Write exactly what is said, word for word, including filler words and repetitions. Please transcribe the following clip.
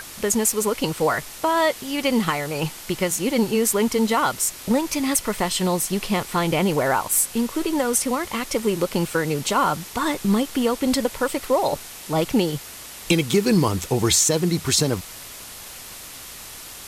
business was looking for. But you didn't hire me because you didn't use LinkedIn Jobs. LinkedIn has professionals you can't find anywhere else, including those who aren't actively looking for a new job, but might be open to the perfect role, like me. In a given month, over seventy percent of